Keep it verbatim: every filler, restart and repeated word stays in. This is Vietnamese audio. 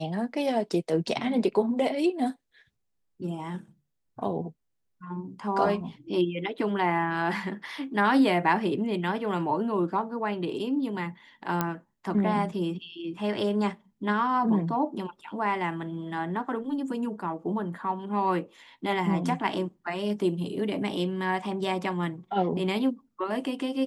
á, cái, ơ, chị tự trả nên chị cũng hông để ý nữa. Dạ. Ồ. Ừm, thôi, Coi thì nói chung là nói về bảo hiểm thì nói chung là mỗi người có cái quan điểm, nhưng mà, ờ, thật ra Ừm. thì thì theo em nha, nó vẫn Ừm. tốt nhưng mà chẳng qua là mình ờ, nó có đúng với với nhu cầu của mình không thôi. Nên là Ừm. chắc là em phải tìm hiểu để mà em, ơ, tham gia cho mình. Ừ. Thì nếu như với cái cái cái